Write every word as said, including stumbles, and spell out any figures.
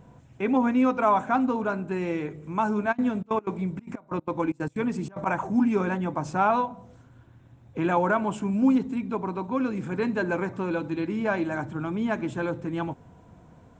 Hemos venido trabajando durante más de un año en todo lo que implica protocolizaciones y ya para julio del año pasado elaboramos un muy estricto protocolo diferente al del resto de la hotelería y la gastronomía, que ya los teníamos